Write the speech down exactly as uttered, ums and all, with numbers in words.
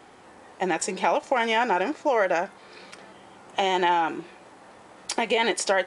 and that's in California, not in Florida. And um, again, it starts